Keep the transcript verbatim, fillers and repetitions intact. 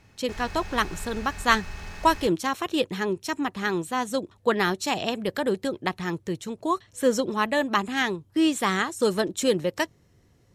trên cao tốc Lạng Sơn Bắc Giang. Qua kiểm tra phát hiện hàng trăm mặt hàng gia dụng, quần áo trẻ em được các đối tượng đặt hàng từ Trung Quốc, sử dụng hóa đơn bán hàng, ghi giá rồi vận chuyển về các